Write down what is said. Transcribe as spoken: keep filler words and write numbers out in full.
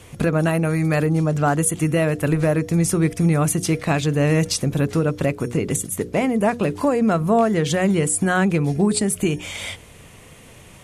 Prema najnovim merenjima dvadeset devet, ali verujte mi, subjektivni osjećaj kaže da je već temperatura preko trideset stepeni. Dakle, ko ima volje, želje, snage, mogućnosti,